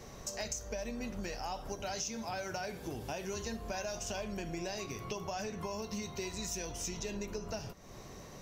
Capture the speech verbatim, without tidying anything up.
Experiment में आप potassium iodide को हाइड्रोजन पेरोक्साइड में मिलाएंगे तो बाहर बहुत ही तेजी से ऑक्सीजन निकलता है।